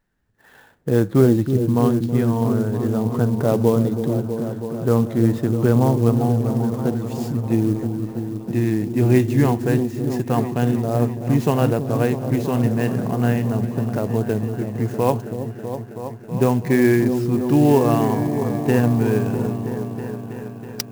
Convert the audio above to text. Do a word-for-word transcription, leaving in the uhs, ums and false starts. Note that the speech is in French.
euh, tous les équipements qui ont euh, des empreintes carbone et tout. Donc euh, c'est vraiment, vraiment, vraiment très difficile de, de, de réduire en fait cette empreinte-là. Plus on a d'appareils, plus on émet, on a une empreinte carbone un peu plus forte. Donc euh, surtout en, en termes... Euh,